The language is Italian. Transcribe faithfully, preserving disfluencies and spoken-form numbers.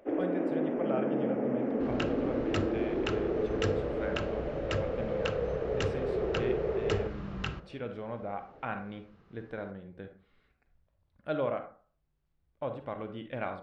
Ho intenzione di parlarvi di un argomento particolarmente eh, diciamo, sofferto da parte mia, nel senso che eh, ci ragiono da anni, letteralmente. Allora, oggi parlo di Erasmus.